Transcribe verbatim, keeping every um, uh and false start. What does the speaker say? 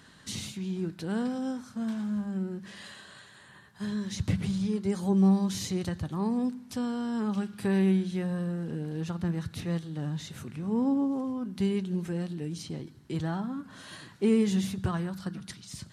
Je suis auteur. Euh, euh, j'ai publié des romans chez La Talente, un recueil euh, Jardin virtuel chez Folio, des nouvelles ici et là. Et je suis par ailleurs traductrice.